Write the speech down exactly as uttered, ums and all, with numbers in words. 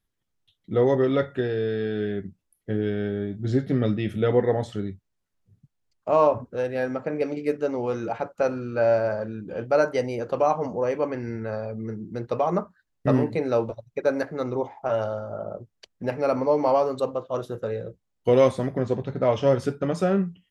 اللي هو بيقول لك آه، آه، جزيرة المالديف اللي هي بره مصر دي. اه يعني المكان جميل جدا، وحتى البلد يعني طباعهم قريبة من من من طباعنا. مم. فممكن لو بعد كده ان احنا نروح، آه، ان احنا لما نقعد مع بعض نظبط حوار السفرية ده. خلاص، أنا ممكن أظبطها كده على شهر ستة مثلا.